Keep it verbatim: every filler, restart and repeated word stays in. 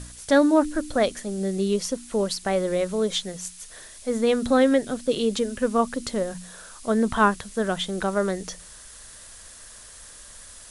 Still more perplexing than the use of force by the revolutionists is the employment of the agent provocateur on the part of the Russian government.